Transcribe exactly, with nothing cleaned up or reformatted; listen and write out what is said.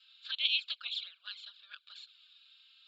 So that is the question. What's your favourite person?